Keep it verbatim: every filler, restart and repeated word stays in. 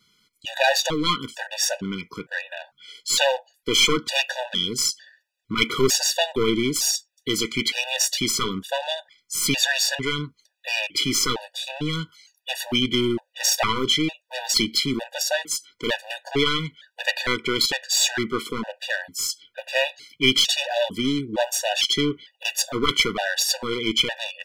You guys don't want a thirty-seven minute clip right now. So, the short take home is, mycosis fungoides is a cutaneous T-cell lymphoma, Sézary syndrome, a T-cell leukemia. If we do histology, we will see T lymphocytes that have nuclei with a characteristic cerebriform appearance. Okay? H T L V one slash two, it's a retrovirus similar to H I V.